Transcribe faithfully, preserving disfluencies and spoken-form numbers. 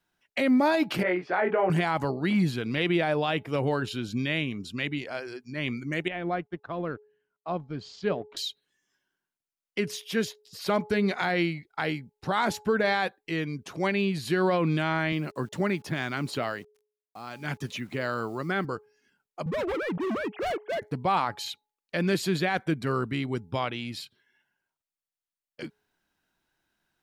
In my case, I don't have a reason. Maybe I like the horses' names. Maybe uh, name. Maybe I like the color of the silks. It's just something I I prospered at in twenty oh nine or twenty ten. I'm sorry. Uh, not that you care or remember. Uh, but when I did my trifecta box, and this is at the Derby with buddies,